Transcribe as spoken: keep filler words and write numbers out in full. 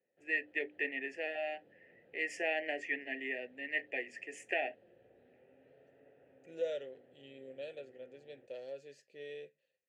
de, de obtener esa, esa nacionalidad en el país que está. Claro, y una de las grandes ventajas es que